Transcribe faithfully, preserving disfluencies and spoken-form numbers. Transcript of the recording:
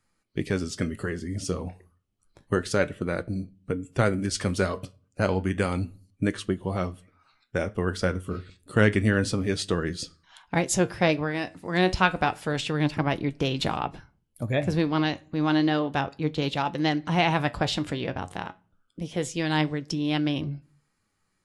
because it's going to be crazy. So we're excited for that. And by the time that this comes out, that will be done. Next week we'll have that, but we're excited for Craig and hearing some of his stories. All right, so Craig, we're gonna we're gonna talk about first. We're gonna talk about your day job, okay? Because we want to we want to know about your day job, and then I have a question for you about that because you and I were DMing